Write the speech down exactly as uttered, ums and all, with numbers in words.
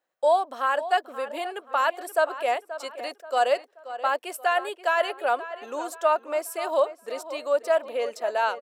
ओ भारतक विभिन्न पात्रसभकेँ चित्रित करैत पाकिस्तानी कार्यक्रम लूज टॉकमे सेहो दृष्टिगोचर भेल छलाह।